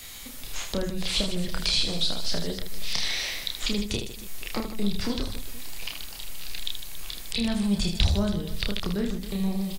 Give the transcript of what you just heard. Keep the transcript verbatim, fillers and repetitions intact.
Paul me confirme, écoute, si on sort ça de... Vous mettez un, une poudre. Et là, vous mettez trois de, trois de cobble.